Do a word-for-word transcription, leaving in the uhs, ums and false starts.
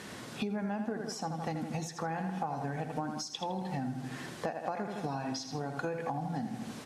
He remembered something his grandfather had once told him, that butterflies were a good omen.